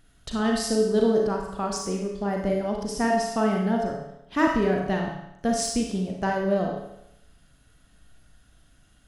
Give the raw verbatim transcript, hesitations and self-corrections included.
Time so little it doth cost thee, replied they all, to satisfy another. Happy art thou, thus speaking at thy will.